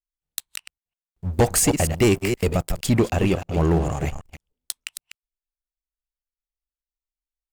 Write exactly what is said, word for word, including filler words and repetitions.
boksi adek e bath kido ariyo moluorore.